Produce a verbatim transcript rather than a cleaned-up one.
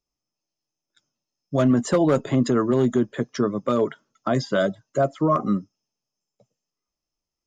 When Matilda painted a really good picture of a boat, I said, "That's rotten."